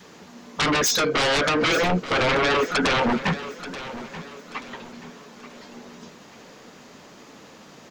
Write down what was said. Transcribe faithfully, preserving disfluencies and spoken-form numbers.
Understood by everybody, but I'm ready for go.